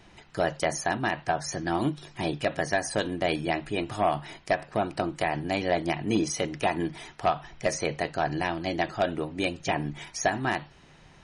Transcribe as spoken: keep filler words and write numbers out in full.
ก็จะสามารถตอบสนองให้กับประชาชนได้อย่างเพียงพอกับความต้องการในระยะนี้เช่นกันเพราะเกษตรกรลาวในนครหลวงเวียงจันทน์สามารถ